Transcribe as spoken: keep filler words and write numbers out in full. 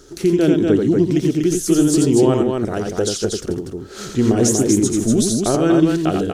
Kindern über Jugendliche bis zu den Senioren reicht das Spektrum. Die meisten gehen zu Fuß, aber nicht alle.